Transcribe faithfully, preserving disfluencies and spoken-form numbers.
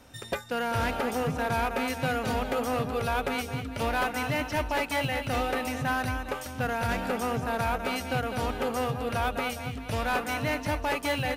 तोरा आँख हो शराबी तोर होठ हो गुलाबी तोरा दिले छपाई गेले तोर निशानी। तोरा आँख हो शराबी तोर होठ हो गुलाबी तोरा दिले छपाई गेले